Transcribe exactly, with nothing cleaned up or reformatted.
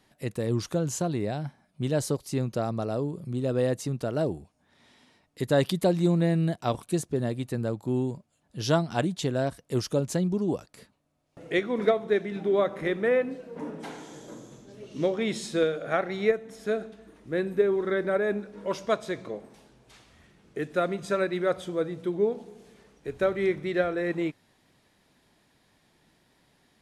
eta Euskal Zalea mila zortziehun hamalau, mila bederatziehun lau. Eta ekitaldi honen aurkezpena egiten dauku Jean Aritxelar Euskaltzainburuak. Egun gaude bilduak hemen, Maurice Harriet Mendeurrenaren ospatzeko. Eta mintzalari batzu baditugu, eta horiek dira lehenik.